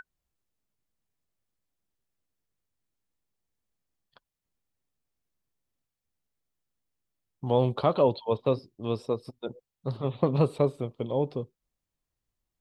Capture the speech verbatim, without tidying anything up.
Warum Kackauto? Was hast, was hast du denn? Was hast du denn für ein Auto?